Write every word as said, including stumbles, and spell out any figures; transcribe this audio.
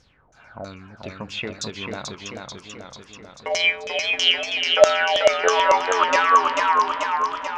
Um, different shapes of you now.